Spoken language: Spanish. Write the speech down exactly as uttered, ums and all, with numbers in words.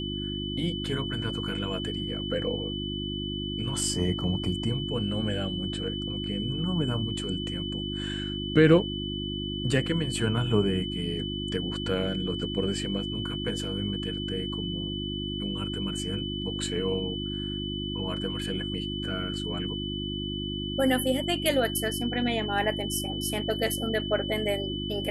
Y quiero aprender a tocar la batería, pero no sé, como que el tiempo no me da mucho, eh, como que no me da mucho el tiempo. Pero ya que mencionas lo de que te gustan los deportes y demás, ¿nunca has pensado en meterte como en un arte marcial, boxeo o artes marciales mixtas o algo? Bueno, fíjate que el boxeo siempre me llamaba la atención. Siento que es un deporte en, en